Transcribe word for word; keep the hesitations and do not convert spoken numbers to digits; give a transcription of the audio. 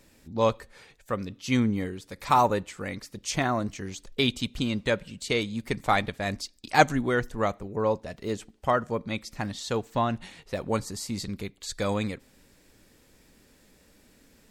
Look from the juniors, the college ranks, the challengers, the A T P and W T A. You can find events everywhere throughout the world. That is part of what makes tennis so fun, is that once the season gets going, it